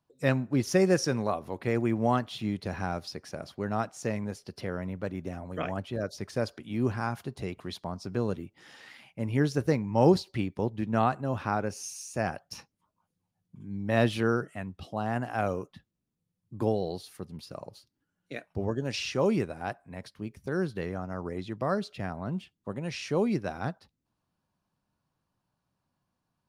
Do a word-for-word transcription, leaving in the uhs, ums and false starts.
And we say this in love, okay? We want you to have success. We're not saying this to tear anybody down. We right. want you to have success, but you have to take responsibility. And here's the thing. Most people do not know how to set, measure, and plan out goals for themselves. Yeah. But we're going to show you that next week, Thursday, on our Raise Your Bars challenge. We're going to show you that.